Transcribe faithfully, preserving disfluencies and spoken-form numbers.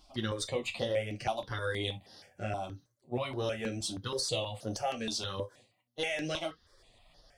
you know, it was Coach K and Calipari and um, Roy Williams and Bill Self and Tom Izzo. And like, I,